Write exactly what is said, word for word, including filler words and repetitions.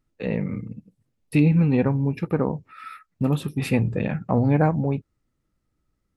em, sí disminuyeron mucho, pero no lo suficiente ya. Aún era muy